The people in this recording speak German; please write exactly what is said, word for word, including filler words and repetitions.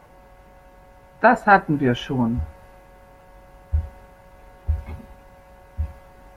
Das hatten wir schon.